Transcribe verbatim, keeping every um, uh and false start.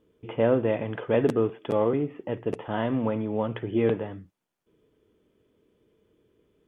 They tell their incredible stories at the time when you want to hear them.